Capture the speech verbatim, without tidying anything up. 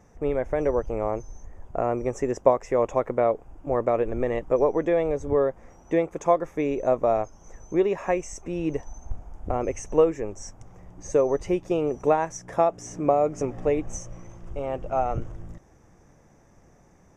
me and my friend are working on. Um, you can see this box here. I'll talk about more about it in a minute. But what we're doing is we're doing photography of uh, really high-speed um, explosions. So we're taking glass cups, mugs, and plates, and um,